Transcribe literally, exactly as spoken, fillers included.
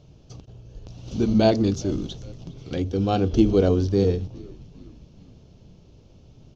the magnitude, like the amount of people that was there.